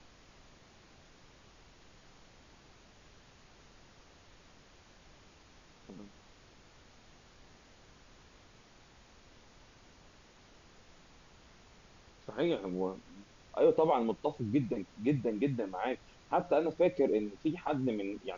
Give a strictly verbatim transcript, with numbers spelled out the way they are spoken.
صحيح هو. ايوه طبعا متفق جدا جدا جدا معاك. حتى انا فاكر ان في حد من يعني